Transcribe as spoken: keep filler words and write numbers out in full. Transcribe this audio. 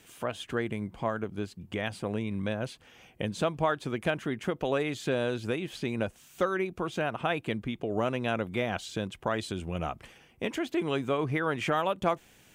frustrating part of this gasoline mess. In some parts of the country, triple A says they've seen a thirty percent hike in people running out of gas since prices went up. Interestingly, though, here in Charlotte, talk